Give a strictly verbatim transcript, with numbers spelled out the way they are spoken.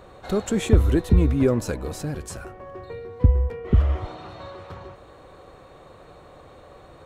toczy się w rytmie bijącego serca.